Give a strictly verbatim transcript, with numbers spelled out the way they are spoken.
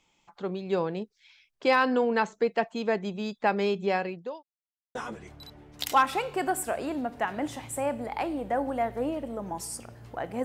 quattro milioni, che hanno un'aspettativa di vita media ridotta. وعشان كده إسرائيل ما بتعملش حساب لأي دولة غير لمصر، وأجهزة